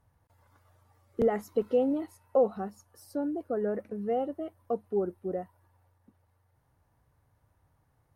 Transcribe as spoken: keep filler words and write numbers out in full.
Las pequeñas hojas son de color verde o púrpura.